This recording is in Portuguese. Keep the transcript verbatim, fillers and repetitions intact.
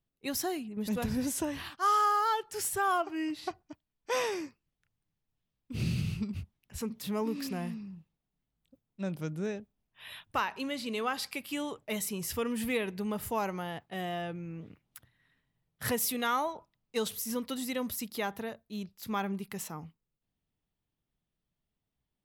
Eu sei, mas tu achas... Eu sei. Ah, tu sabes! São todos malucos, não é? Não te vou dizer. Pá, imagina, eu acho que aquilo é assim, se formos ver de uma forma um, racional, eles precisam todos de ir a um psiquiatra e tomar medicação.